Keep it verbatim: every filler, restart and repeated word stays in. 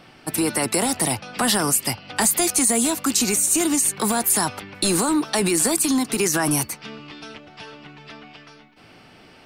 ответа оператора, пожалуйста, оставьте заявку через сервис WhatsApp, и вам обязательно перезвонят.